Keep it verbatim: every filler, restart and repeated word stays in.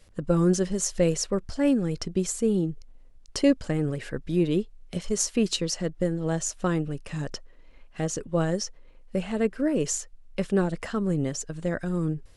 The bones of his face were plainly to be seen, too plainly for beauty, if his features had been less finely cut. As it was, they had a grace, if not a comeliness, of their own.